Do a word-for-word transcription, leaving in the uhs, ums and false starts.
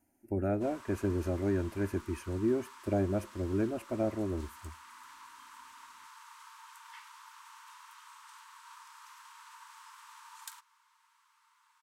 temporada, que se desarrolla en tres episodios, trae más problemas para Rodolfo.